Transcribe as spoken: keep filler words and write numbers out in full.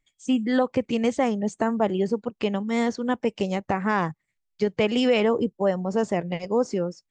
Si lo que tienes ahí no es tan valioso, ¿por qué no me das una pequeña tajada? Yo te libero y podemos hacer negocios.